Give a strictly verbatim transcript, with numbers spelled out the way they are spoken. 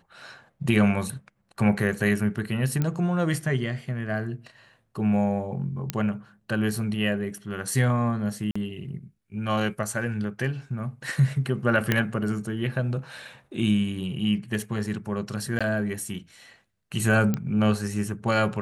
digamos, como que detalles muy pequeños, sino como una vista ya general, como, bueno, tal vez un día de exploración, así, no de pasar en el hotel, ¿no? Que a la final por eso estoy viajando, y, y después ir por otra ciudad y así. Quizá no sé si se pueda